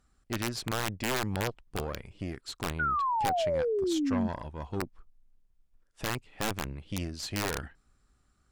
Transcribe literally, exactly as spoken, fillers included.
"It is my dear Maltboy," he exclaimed, catching at the straw of a hope. "Thank heaven he is here."